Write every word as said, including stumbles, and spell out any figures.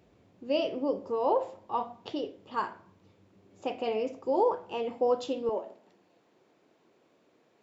Redwood Grove Orchid Park Secondary School and Ho Ching Road